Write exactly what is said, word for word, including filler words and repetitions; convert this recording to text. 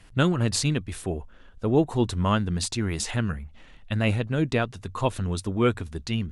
No one had seen it before. They were all called to mind the mysterious hammering, and they had no doubt that the coffin was the work of the demon.